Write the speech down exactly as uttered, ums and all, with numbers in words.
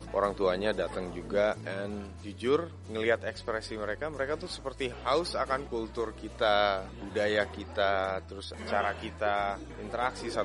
Orang tuanya datang juga, dan jujur ngelihat ekspresi mereka, mereka tuh seperti haus akan kultur kita, budaya kita, terus cara kita interaksi satu